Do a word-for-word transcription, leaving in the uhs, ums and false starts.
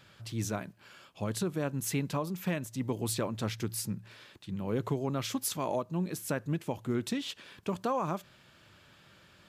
sein. Heute werden zehntausend Fans die Borussia unterstützen. Die neue Corona-Schutzverordnung ist seit Mittwoch gültig, doch dauerhaft